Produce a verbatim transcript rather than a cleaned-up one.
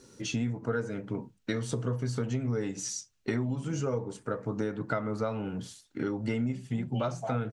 Positivo, por exemplo, eu sou professor de inglês. Eu uso jogos para poder educar meus alunos. Eu gamifico bastante.